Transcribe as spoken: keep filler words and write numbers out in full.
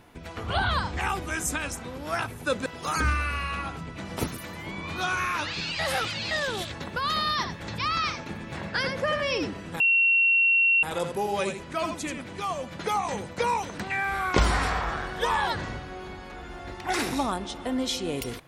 Elvis has left the... Ah! Ah! Bob! Dad! I'm coming! Attaboy! Go, Jim! Go! Go! Go! Launch initiated.